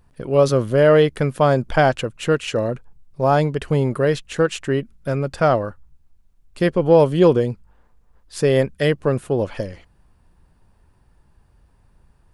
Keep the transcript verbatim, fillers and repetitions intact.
It was a very confined patch of churchyard, lying between Grace Church Street and the tower, capable of yielding, say, an apron full of hay.